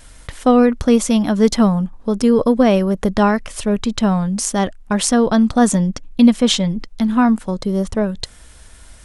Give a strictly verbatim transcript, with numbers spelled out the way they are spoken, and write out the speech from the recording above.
Forward placing of the tone will do away with the dark, throaty tones that are so unpleasant, inefficient, and harmful to the throat.